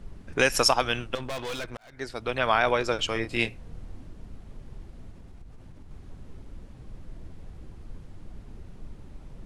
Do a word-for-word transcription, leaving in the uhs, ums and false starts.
لسه صاحي من النوم بقى، بقول لك مأجز، فالدنيا معايا بايظه شويتين.